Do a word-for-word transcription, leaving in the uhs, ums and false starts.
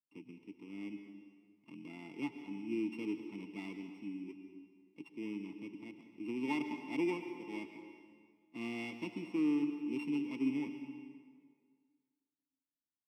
take a hit the run. And uh, yeah, I'm really excited to kind of dive into exploring that type of content. It was a lot of fun. A lot of work, but a lot of fun. Uh, thank you for listening evermore.